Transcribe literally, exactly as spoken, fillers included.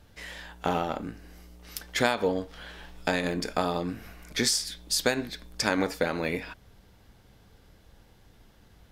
um, travel, and um, just spend time with family.